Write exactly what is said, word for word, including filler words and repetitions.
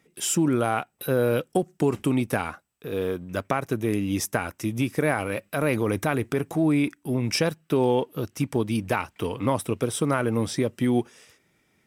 sulla eh, opportunità eh, da parte degli stati di creare regole tali per cui un certo eh, tipo di dato nostro personale non sia più